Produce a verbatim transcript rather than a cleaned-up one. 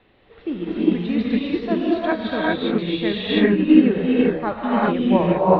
Please produce the structural pictures show the viewers how easy it was.